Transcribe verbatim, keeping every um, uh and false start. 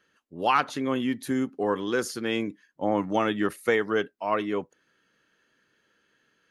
watching on YouTube or listening on one of your favorite audio